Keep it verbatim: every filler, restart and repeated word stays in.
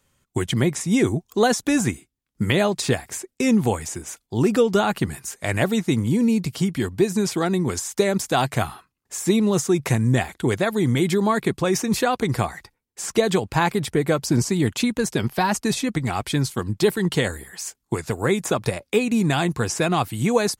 which makes you less busy. Mail checks, invoices, legal documents, and everything you need to keep your business running with Stamps dot com. Seamlessly connect with every major marketplace and shopping cart. Schedule package pickups and see your cheapest and fastest shipping options from different carriers. With rates up to eighty-nine percent off U S